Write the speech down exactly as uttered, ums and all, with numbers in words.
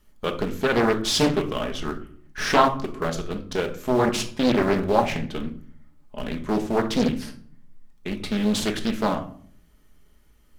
A Confederate sympathizer shot the president at Ford's Theater in Washington on April fourteenth, eighteen sixty-five.